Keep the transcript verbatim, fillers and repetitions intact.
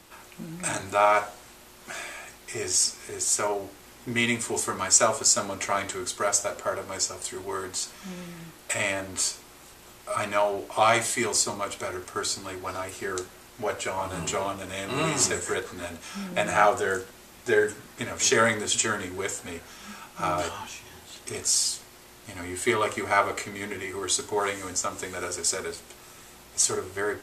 Mm-hmm. And that is is so meaningful for myself as someone trying to express that part of myself through words. Mm. And I know I feel so much better personally when I hear what John and John and Anne-Louise mm. have written, and mm. and how they're they're you know sharing this journey with me. Uh, Gosh, yes. It's you know you feel like you have a community who are supporting you in something that, as I said, is, is sort of very